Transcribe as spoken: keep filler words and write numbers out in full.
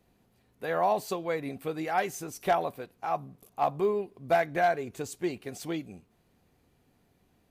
They are also waiting for the ISIS caliphate Abu Baghdadi to speak in Sweden.